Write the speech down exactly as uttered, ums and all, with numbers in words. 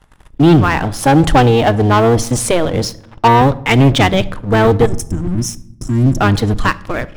Meanwhile, some twenty of the Nautilus's sailors, all energetic, well-built fellows, climbed onto the platform.